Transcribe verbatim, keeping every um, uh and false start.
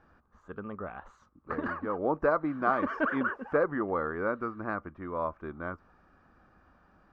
sit in the grass. There you go. Won't that be nice? In February. That doesn't happen too often. That's